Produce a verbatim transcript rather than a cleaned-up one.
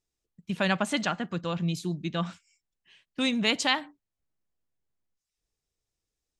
ti fai una passeggiata e poi torni subito. Tu invece?